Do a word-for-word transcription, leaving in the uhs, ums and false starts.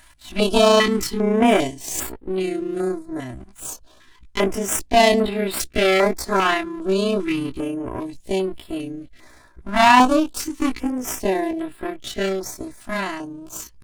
She began to miss new movements and to spend her spare time rereading or thinking, rather to the concern of her Chelsea friends.